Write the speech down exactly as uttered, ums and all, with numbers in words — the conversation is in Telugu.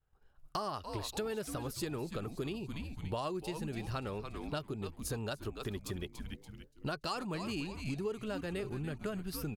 ఆ క్లిష్టమైన సమస్యను కనుక్కొని బాగుచేసిన విధానం నాకు నిజంగా తృప్తినిచ్చింది. నా కారు మళ్ళీ ఇదివరకులాగానే ఉన్నట్టు అనిపిస్తుంది.